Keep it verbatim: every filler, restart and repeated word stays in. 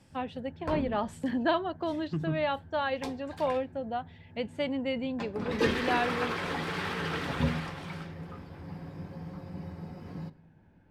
Karşıdaki hayır aslında ama konuştuğu ve yaptığı ayrımcılık ortada. Evet, senin dediğin gibi bu bilgiler